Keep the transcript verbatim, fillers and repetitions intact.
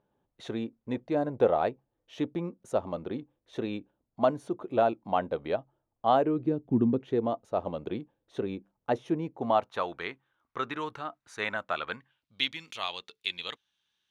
Shri Nityananda Rai, shipping സഹമന്ത്രി ശ്രീ മൻസുഖ് ലാൽ മാണ്ഡവ്യ, ആരോഗ്യ കുടുംബക്ഷേമ സഹമന്ത്രി ശ്രീ അശ്വിനി കുമാർ ചൗബെ, പ്രതിരോധ സേനാ തലവൻ ബിപിൻ റാവത്ത് എന്നിവർ